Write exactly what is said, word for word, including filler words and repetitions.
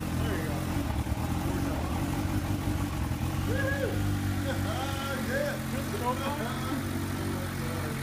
There you go. Woo-hoo! Yeah, good.